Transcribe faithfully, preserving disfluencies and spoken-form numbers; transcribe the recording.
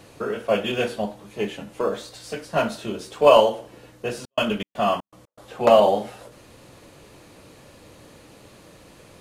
If I do this multiplication first, six times two is twelve. This is going to become twelve